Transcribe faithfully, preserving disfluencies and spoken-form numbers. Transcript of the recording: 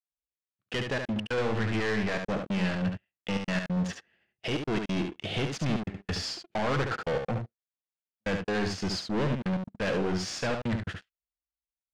get that Joe over here, you guys let me in, and Haley hits me with this article that there's this woman that was selling her